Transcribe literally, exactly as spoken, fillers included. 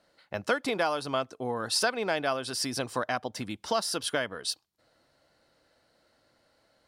and thirteen dollars a month or seventy-nine dollars a season for Apple T V Plus subscribers.